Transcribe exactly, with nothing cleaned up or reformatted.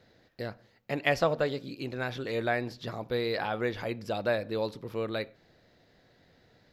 Yeah. And ऐसा होता है कि international airlines जहाँ पे average height ज़्यादा है, they also prefer like